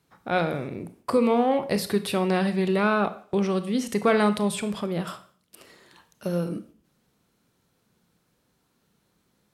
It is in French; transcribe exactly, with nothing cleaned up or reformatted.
Euh, comment est-ce que tu en es arrivé là aujourd'hui ? C'était quoi l'intention première ? euh...